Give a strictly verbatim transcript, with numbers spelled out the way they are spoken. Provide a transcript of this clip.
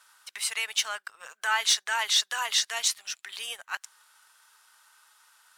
тебе все время человек дальше, дальше, дальше, дальше, ты думаешь, блин, от...